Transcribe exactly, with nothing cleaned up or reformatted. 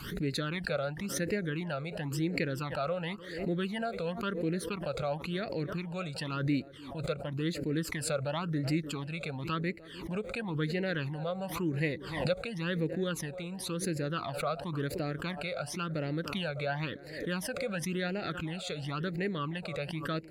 बेचारे क्रांति सत्याग्रही नामी तंजीम के रजाकारों ने मुबैना तौर पर पुलिस पर पथराव किया और फिर गोली चला दी। उत्तर प्रदेश पुलिस के सरबराह दिलजीत चौधरी के मुताबिक ग्रुप के मुबैना रहनुमा मफरूर हैं, जबकि जाए वकूआ से तीन सौ से ज्यादा अफराद को गिरफ्तार करके असला बरामद किया गया है। रियासत के वजीर आला अखिलेश यादव ने मामले की तहकीकात